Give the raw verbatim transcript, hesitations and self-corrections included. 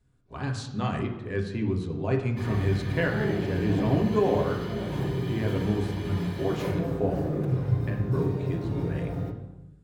Last night, as he was alighting from his carriage at his own door, he had a most unfortunate fall and broke his leg.